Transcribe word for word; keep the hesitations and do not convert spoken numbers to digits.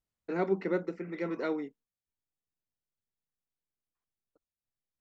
الارهاب والكباب ده فيلم جامد قوي.